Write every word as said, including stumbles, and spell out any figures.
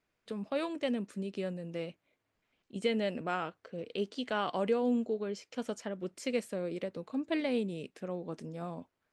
좀 허용되는 분위기였는데 이제는 막 그 "애기가 어려운 곡을 시켜서 잘 못 치겠어요." 이래도 컴플레인이 들어오거든요.